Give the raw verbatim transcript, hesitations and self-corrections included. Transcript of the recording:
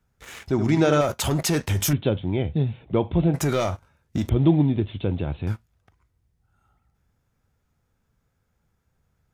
근데 우리나라 전체 대출자 중에 네. 몇 퍼센트가 이 변동금리 대출자인지 아세요?